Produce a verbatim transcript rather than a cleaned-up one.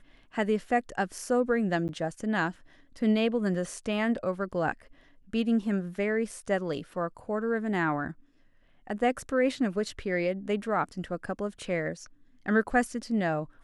had the effect of sobering them just enough to enable them to stand over Gluck, beating him very steadily for a quarter of an hour, at the expiration of which period they dropped into a couple of chairs, and requested to know